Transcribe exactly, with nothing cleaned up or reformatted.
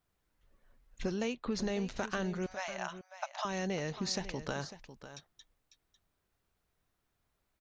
The lake was named for Andrew Mayer, a pioneer who settled there.